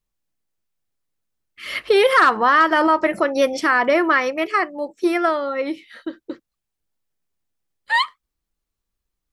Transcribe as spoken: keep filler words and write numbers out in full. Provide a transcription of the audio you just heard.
พี่ถามว่าแล้วเราเป็นคนเย็นชาด้วยไหมไม่ทันมุกพี่เลย